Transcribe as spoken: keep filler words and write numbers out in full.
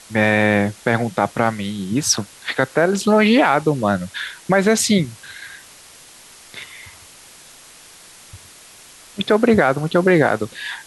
é, perguntar pra mim isso, fica até lisonjeado, mano. Mas assim, muito obrigado, muito obrigado.